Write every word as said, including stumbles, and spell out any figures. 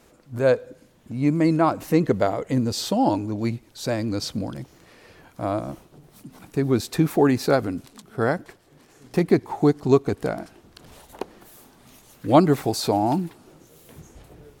that you may not think about in the song that we sang this morning. Uh, I think it was two forty-seven, correct? Take a quick look at that. Wonderful song.